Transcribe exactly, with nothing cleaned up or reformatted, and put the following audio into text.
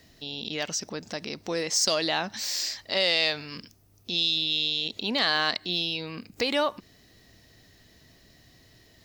y, y darse cuenta que puede sola. Eh, y, y nada, y, pero